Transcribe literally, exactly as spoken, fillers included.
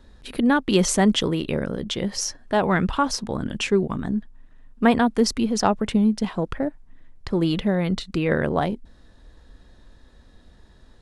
She could not be essentially irreligious. That were impossible in a true woman. Might not this be his opportunity to help her? To lead her into dearer light?